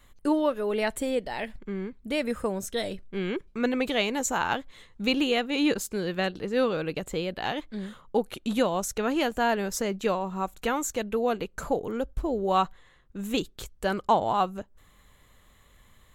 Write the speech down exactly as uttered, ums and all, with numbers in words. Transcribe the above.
Oroliga tider, mm. det är Visionsgrej. Mm. Men med grejen är så här, vi lever just nu i väldigt oroliga tider. Mm. Och jag ska vara helt ärlig och säga att jag har haft ganska dålig koll på vikten av